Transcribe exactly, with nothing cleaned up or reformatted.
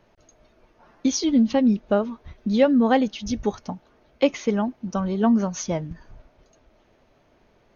Issu d'une famille pauvre, Guillaume Morel étudie pourtant, excellent dans les langues anciennes.